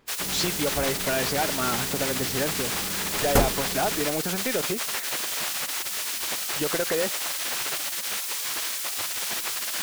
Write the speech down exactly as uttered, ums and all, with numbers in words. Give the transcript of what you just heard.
sitio para disparar ese arma totalmente en silencio. Ya, ya, pues nada, tiene mucho sentido, sí. Yo creo que es...